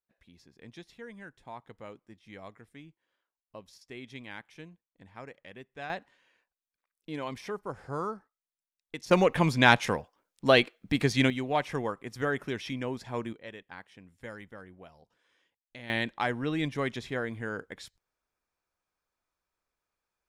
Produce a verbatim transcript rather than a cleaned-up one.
pieces. And just hearing her talk about the geography of staging action and how to edit that, you know, I'm sure for her, it somewhat comes natural. Like, because, you know, you watch her work, it's very clear she knows how to edit action very, very well. And I really enjoyed just hearing her explain